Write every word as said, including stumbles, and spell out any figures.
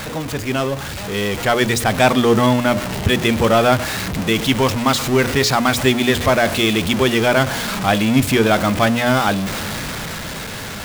Confeccionado, eh, cabe destacarlo, ¿no? Una pretemporada de equipos más fuertes a más débiles para que el equipo llegara al inicio de la campaña al